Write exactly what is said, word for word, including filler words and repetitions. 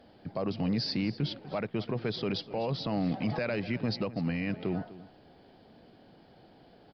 para os municípios, para que os professores possam interagir com esse documento,